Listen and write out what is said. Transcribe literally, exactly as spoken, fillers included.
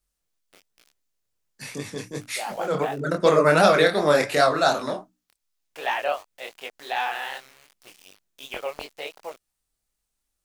Ya, Bueno, bueno, por lo claro. menos, por lo menos habría como de qué hablar, ¿no? Claro, es que en plan. Y, y yo con mis takes,